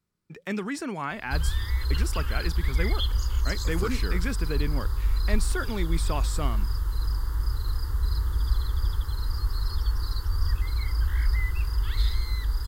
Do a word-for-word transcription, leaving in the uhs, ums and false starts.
And the reason why ads exist like that is because they work, right? They For wouldn't sure. exist if they didn't work. And certainly we saw some.